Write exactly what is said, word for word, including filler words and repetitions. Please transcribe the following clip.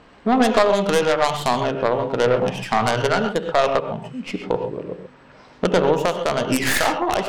Ուրեմն մենք կարող ենք գրել անսաններ, կարող ենք գրել ինչ չանել, դրանից այդ քաղաքականությունը չի փոխվելու։ Որտեղ Ռուսաստանը իր շահը այս